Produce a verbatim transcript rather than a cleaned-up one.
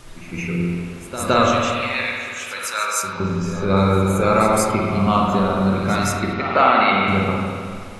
zdarzyć w Szwajcarsku, z arabskie klimaty, amerykańskie pytanie, ile